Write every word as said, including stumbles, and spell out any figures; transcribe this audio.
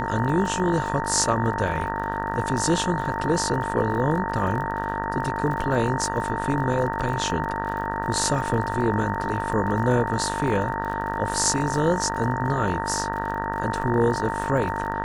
unusually hot summer day, the physician had listened for a long time to the complaints of a female patient who suffered vehemently from a nervous fear of scissors and knives, and who was afraid